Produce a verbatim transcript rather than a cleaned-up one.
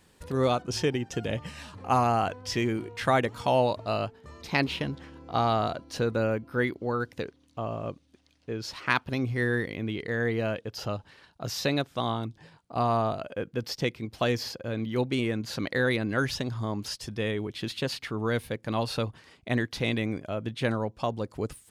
throughout the city today uh, to try to call uh, attention uh, to the great work that uh, is happening here in the area. It's a, a sing-a-thon uh, that's taking place, and you'll be in some area nursing homes today, which is just terrific, and also entertaining uh, the general public with